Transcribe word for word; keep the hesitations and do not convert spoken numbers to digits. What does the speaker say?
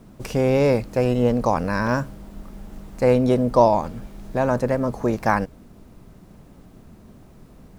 โอเคใจเย็นๆก่อนนะใจเย็นๆก่อนแล้วเราจะได้มาคุยกัน